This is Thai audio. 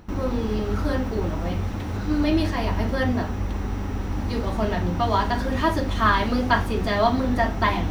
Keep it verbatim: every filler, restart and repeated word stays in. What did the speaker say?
มึงเพื่อนกูนะเว้ยไม่มีใครอยากให้เพื่อนแบบอยู่กับคนแบบนี้ปะวะแต่คือถ้าสุดท้ายมึงตัดสินใจว่ามึงจะแต่ง